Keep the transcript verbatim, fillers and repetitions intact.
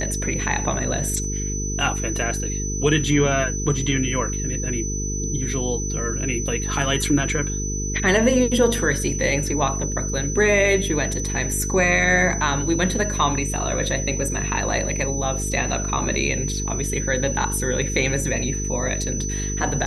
It's pretty high up on my list. Oh, fantastic. What did you, uh, what did you do in New York? Any, any usual or any like highlights from that trip? Kind of the usual touristy things. We walked the Brooklyn Bridge. We went to Times Square. Um, we went to the Comedy Cellar, which I think was my highlight. Like I love stand-up comedy and obviously heard that that's a really famous venue for it and had the best